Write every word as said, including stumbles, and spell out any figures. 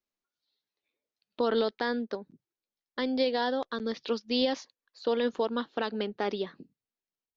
Por lo tanto, han llegado a nuestros días solo en forma fragmentaria.